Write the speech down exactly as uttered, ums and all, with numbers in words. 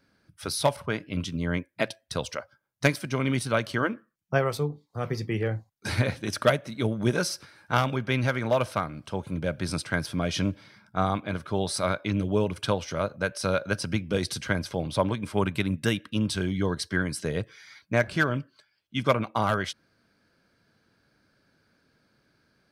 for software engineering at Telstra. Thanks for joining me today, Kieran. Hi, Russell. Happy to be here. It's great that you're with us. Um, we've been having a lot of fun talking about business transformation. Um, and of course, uh, in the world of Telstra, that's a, that's a big beast to transform. So I'm looking forward to getting deep into your experience there. Now, Kieran, you've got an Irish